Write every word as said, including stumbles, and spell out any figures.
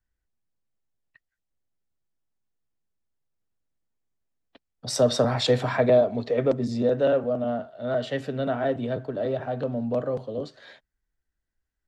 بس انا بصراحة شايفها حاجة متعبة بزيادة، وانا انا شايف ان انا عادي هاكل اي حاجة من بره وخلاص.